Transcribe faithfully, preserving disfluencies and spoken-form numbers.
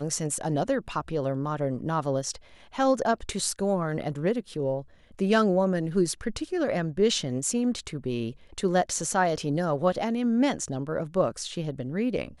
since another popular modern novelist held up to scorn and ridicule the young woman whose particular ambition seemed to be to let society know what an immense number of books she had been reading.